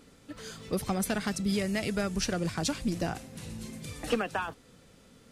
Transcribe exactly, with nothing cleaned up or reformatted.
وفق ما صرحت به النائبة بشرى بالحاجة حميدة. كما تعرف